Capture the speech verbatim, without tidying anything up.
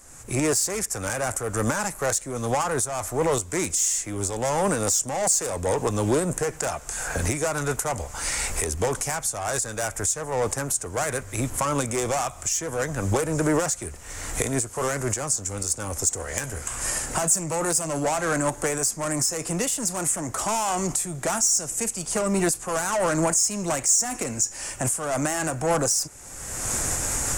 He is safe tonight after a dramatic rescue in the waters off Willows Beach. He was alone in a small sailboat when the wind picked up, and he got into trouble. His boat capsized, and after several attempts to right it, he finally gave up, shivering and waiting to be rescued. A News reporter Andrew Johnson joins us now with the story. Andrew. Hudson boaters on the water in Oak Bay this morning say conditions went from calm to gusts of fifty kilometers per hour in what seemed like seconds. And for a man aboard a